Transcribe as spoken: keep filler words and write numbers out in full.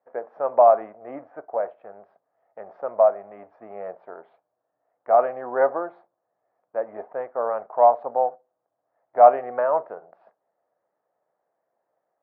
that somebody needs the questions and somebody needs the answers. Got any rivers that you think are uncrossable? Got any mountains